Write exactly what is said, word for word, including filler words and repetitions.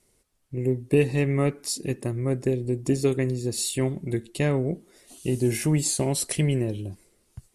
Le Behemoth est un modèle de désorganisation, de chaos et de jouissance criminelle.